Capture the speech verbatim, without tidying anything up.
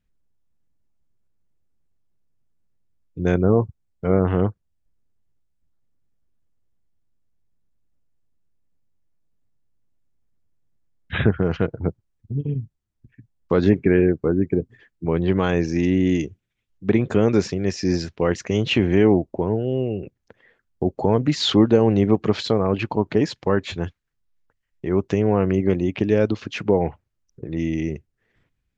Né não? Aham. Pode crer, pode crer. Bom demais. E brincando assim nesses esportes que a gente vê o quão, o quão absurdo é o nível profissional de qualquer esporte, né? Eu tenho um amigo ali que ele é do futebol. Ele